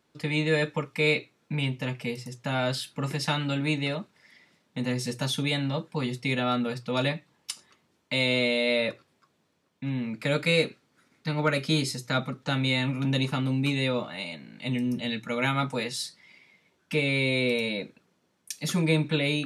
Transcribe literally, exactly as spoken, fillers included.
Este vídeo es porque mientras que se está procesando el vídeo, mientras que se está subiendo, pues yo estoy grabando esto, ¿vale? Eh, creo que tengo por aquí, se está también renderizando un vídeo en, en, en el programa, pues que es un gameplay